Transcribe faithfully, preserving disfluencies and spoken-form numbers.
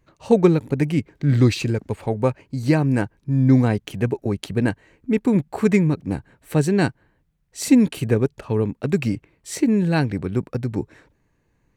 ꯍꯧꯒꯠꯂꯛꯄꯗꯒꯤ ꯂꯣꯏꯁꯤꯜꯂꯛꯄ ꯐꯥꯎꯕ ꯌꯥꯝꯅ ꯅꯨꯡꯉꯥꯏꯈꯤꯗꯕ ꯑꯣꯏꯈꯤꯕꯅ ꯃꯤꯄꯨꯝ ꯈꯨꯗꯤꯡꯃꯛꯅ ꯐꯖꯅ ꯁꯤꯟꯈꯤꯗꯕ ꯊꯧꯔꯝ ꯑꯗꯨꯒꯤ ꯁꯤꯟ-ꯂꯥꯡꯂꯤꯕ ꯂꯨꯞ ꯑꯗꯨꯕꯨ